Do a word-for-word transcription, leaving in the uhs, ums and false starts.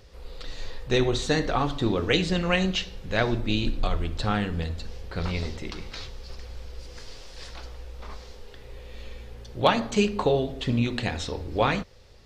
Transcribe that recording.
They were sent off to a raisin range. That would be a retirement community. Why take coal to Newcastle? Why?